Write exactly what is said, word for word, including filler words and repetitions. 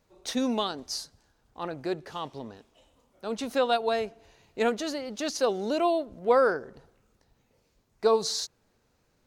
two months on a good compliment. Don't you feel that way? You know, just, just a little word goes